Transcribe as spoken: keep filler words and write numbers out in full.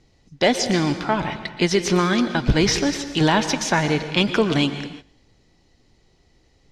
Best known product is its line of laceless, elastic-sided ankle length